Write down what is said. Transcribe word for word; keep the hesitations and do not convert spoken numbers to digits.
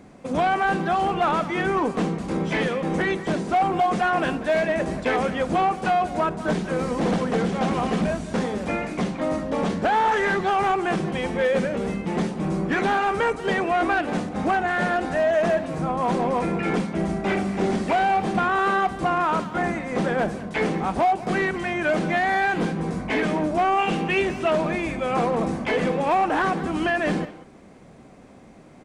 Woman don't love you, she'll treat you so low down and dirty till you won't know what to do. You're gonna miss me. Hey, you're gonna miss me, baby. You're gonna miss me, woman, when I'm dead. Oh. Well, bye, bye, baby. I hope we meet again. You won't be so evil. You won't have to minute.